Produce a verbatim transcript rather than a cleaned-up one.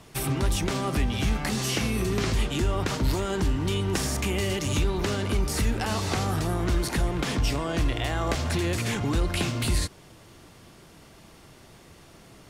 Much more than you can chew. You're running scared, you'll run into our arms. Come join our clique, we'll keep you